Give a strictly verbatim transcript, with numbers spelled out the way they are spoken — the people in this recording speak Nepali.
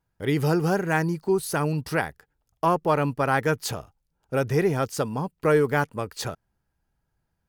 रिभल्भर रानीको साउन्डट्र्याक अपरम्परागत छ र धेरै हदसम्म प्रयोगात्मक छ।